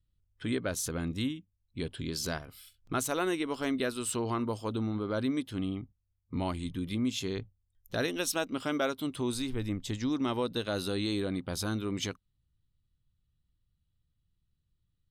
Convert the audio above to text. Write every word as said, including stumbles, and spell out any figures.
توی بسته‌بندی یا توی ظرف. مثلا اگه بخوایم گز و سوهان با خودمون ببریم میتونیم؟ ماهی دودی میشه؟ در این قسمت میخوایم براتون توضیح بدیم چجور مواد غذایی ایرانی پسند رو میشه